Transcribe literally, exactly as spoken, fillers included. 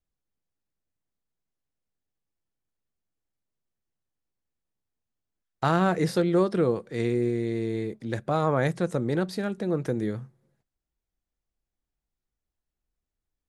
Ah, eso es lo otro. Eh, la espada maestra también opcional, tengo entendido.